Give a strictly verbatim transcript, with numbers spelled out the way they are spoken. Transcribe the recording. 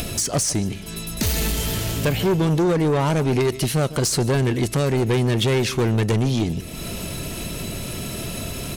الصيني. ترحيب دولي وعربي لاتفاق السودان الإطاري بين الجيش والمدنيين.